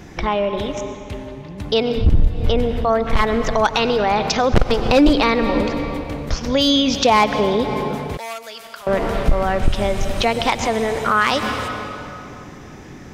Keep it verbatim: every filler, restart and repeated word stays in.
coyotes, in in bowling patterns or anywhere, teleporting any animals, please jag me or leave a comment below, because Dragon Cat seven and I